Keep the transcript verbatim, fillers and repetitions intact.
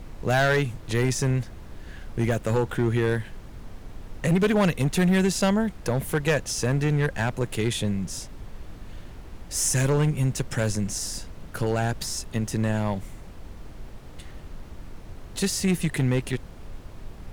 Larry, Jason, we got the whole crew here. Anybody want to intern here this summer? Don't forget, send in your applications. Settling into presence, collapse into now. Just see if you can make your